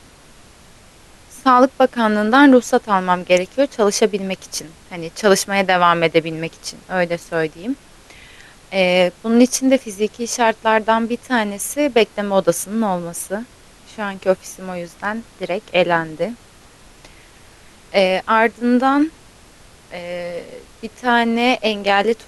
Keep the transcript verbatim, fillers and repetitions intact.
Sağlık Bakanlığı'ndan ruhsat almam gerekiyor çalışabilmek için. Hani çalışmaya devam edebilmek için öyle söyleyeyim. Ee, bunun için de fiziki şartlardan bir tanesi bekleme odasının olması. Şu anki ofisim o yüzden direkt elendi. Ee, ardından e, bir tane engelli